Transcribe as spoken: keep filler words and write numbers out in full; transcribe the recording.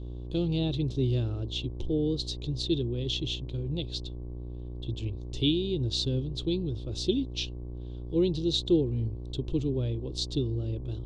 Going out into the yard, she paused to consider where she should go next. To drink tea in the servants' wing with Vasilich, or into the storeroom to put away what still lay about.